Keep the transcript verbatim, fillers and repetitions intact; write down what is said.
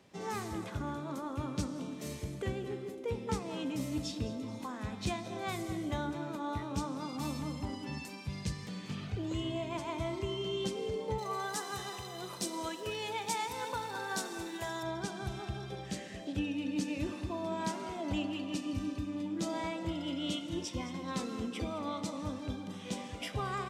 南旁对对白nữ情花绽浓，夜里模糊月朦胧，绿花凌乱一江中。